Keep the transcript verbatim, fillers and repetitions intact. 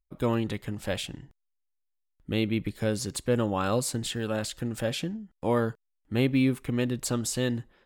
going to confession. Maybe because it's been a while since your last confession, or maybe you've committed some sin